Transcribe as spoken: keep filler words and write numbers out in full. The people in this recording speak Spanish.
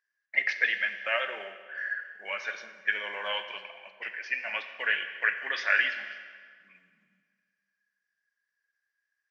experimentar o, o hacer sentir dolor a otros, nada más porque sí, nada más por el, por el puro sadismo.